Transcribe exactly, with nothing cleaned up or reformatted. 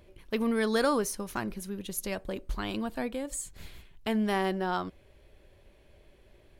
Like, when we were little, it was so fun because we would just stay up late playing with our gifts. And then um,